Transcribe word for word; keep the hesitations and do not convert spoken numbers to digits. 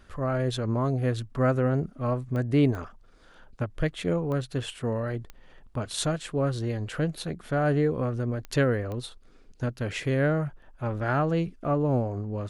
prize among his brethren of Medina. The picture was destroyed, but such was the intrinsic value of the materials that the share of Ali alone was